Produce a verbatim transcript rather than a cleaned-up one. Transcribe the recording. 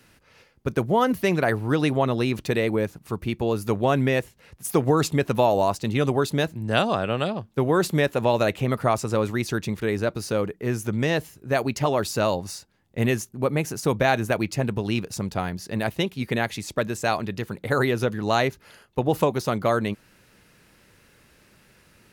But the one thing that I really want to leave today with for people is the one myth. It's the worst myth of all, Austin. Do you know the worst myth? No, I don't know. The worst myth of all that I came across as I was researching for today's episode is the myth that we tell ourselves. And is what makes it so bad is that we tend to believe it sometimes. And I think you can actually spread this out into different areas of your life, but we'll focus on gardening.